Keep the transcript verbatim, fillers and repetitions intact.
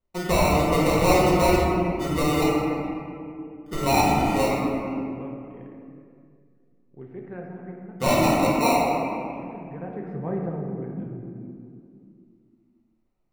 والفكره يا صاحبي الجرافيكس بايظه